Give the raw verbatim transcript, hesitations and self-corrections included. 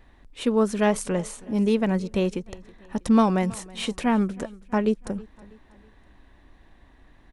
She was restless and even agitated. At moments she trembled a little.